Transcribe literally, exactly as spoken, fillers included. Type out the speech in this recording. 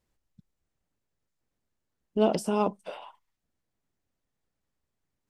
لا صعب.